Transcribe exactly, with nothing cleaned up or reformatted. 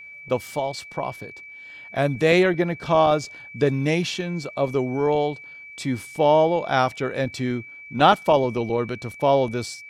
the false prophet. And they are going to cause the nations of the world to follow after and to not follow the Lord, but to follow this